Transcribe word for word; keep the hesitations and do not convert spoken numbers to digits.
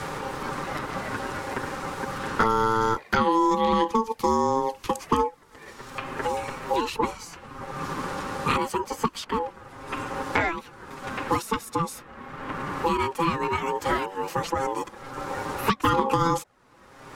Business. Anything to subscribe. Aye. We're sisters. You're in town when I'm in town. We first landed. Six guys.